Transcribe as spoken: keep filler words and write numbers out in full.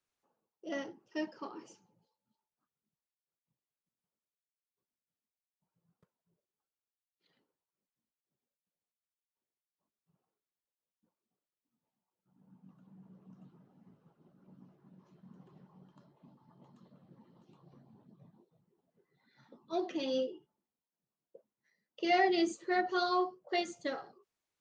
Uh, turquoise. Okay. Here is purple crystal.